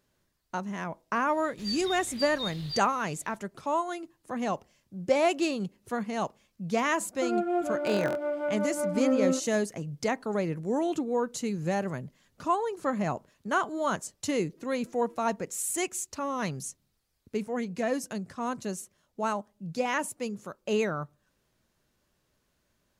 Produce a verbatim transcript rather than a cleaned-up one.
of how our U S veteran dies after calling for help, begging for help, gasping for air. And this video shows a decorated World War Two veteran calling for help, not once, two, three, four, five, but six times before he goes unconscious while gasping for air.